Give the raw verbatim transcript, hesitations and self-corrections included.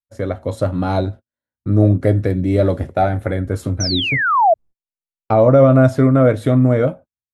hacía las cosas mal, nunca entendía lo que estaba enfrente de sus narices. Ahora van a hacer una versión nueva